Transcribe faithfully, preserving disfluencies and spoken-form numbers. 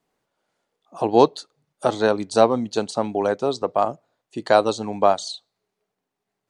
El vot es realitzava mitjançant boletes de pa ficades en un vas.